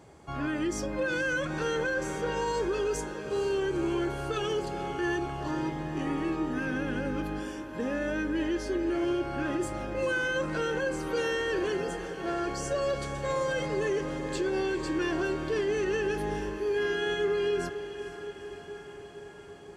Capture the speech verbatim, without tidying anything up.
Days where sorrows are more felt than up in heaven, there is no place where as friends have such kindly judgment give. There is